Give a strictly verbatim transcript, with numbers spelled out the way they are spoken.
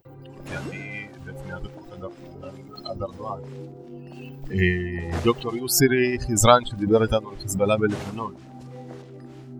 يعني לפני הדרדואן. דוקטור יוסירי חזרן שדיבר איתנו על חיזבאללה בלבנון.